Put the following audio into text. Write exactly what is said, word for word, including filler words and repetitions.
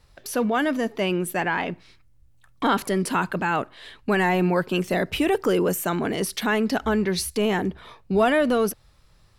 So one of the things that I often talk about when I am working therapeutically with someone is trying to understand what are those